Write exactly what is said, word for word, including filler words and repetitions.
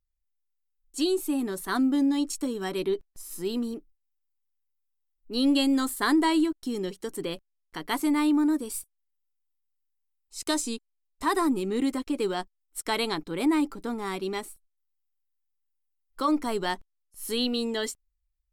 人生のさんぶんのいちと言われる睡眠。人間の三大欲求の一つで欠かせないものです。しかし、ただ眠るだけでは疲れが取れないことがあります。今回は睡眠の